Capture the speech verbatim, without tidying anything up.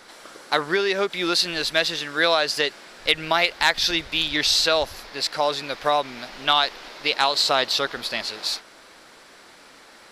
I really hope you listen to this message and realize that it might actually be yourself that's causing the problem, not the outside circumstances.